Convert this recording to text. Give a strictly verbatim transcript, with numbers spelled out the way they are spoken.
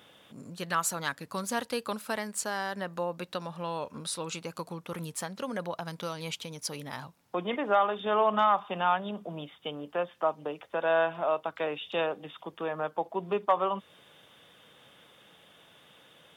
Jedná se o nějaké koncerty, konference, nebo by to mohlo sloužit jako kulturní centrum, nebo eventuálně ještě něco jiného? Hodně by záleželo na finálním umístění té stavby, které také ještě diskutujeme. Pokud by pavilon